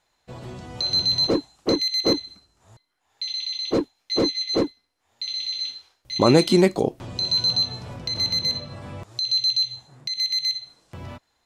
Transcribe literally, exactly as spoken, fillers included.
招き猫。